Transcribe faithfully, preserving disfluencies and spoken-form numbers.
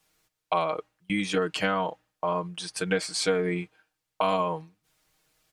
uh, use your account um, just to necessarily um,